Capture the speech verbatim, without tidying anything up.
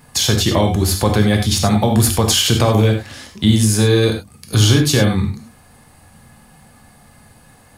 trzeci obóz, potem jakiś tam obóz podszczytowy i z życiem